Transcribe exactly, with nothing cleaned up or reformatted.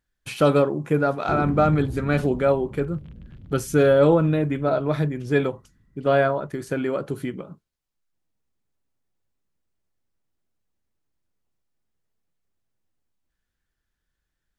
الشجر وكده، ابقى انا بعمل دماغ وجو كده. بس آه، هو النادي بقى الواحد ينزله يضيع وقت ويسلي وقته فيه بقى.